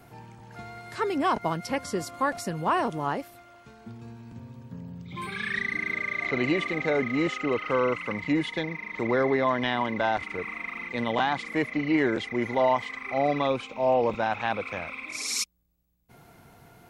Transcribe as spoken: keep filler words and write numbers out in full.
Coming up on Texas Parks and Wildlife. So the Houston Code used to occur from Houston to where we are now in Bastrop. In the last fifty years, we've lost almost all of that habitat.